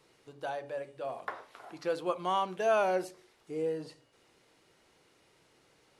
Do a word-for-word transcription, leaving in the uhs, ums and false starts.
the diabetic dog. Because what mom does is